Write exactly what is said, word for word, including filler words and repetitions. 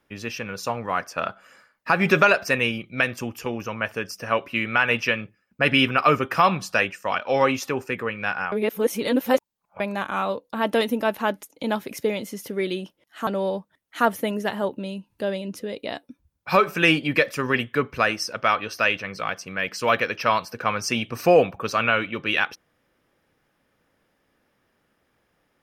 musician and a songwriter. Have you developed any mental tools or methods to help you manage and maybe even overcome stage fright, or are you still figuring that out? Figuring that out. I don't think I've had enough experiences to really handle have things that help me going into it yet. Hopefully you get to a really good place about your stage anxiety, Meg, so I get the chance to come and see you perform, because I know you'll be absolutely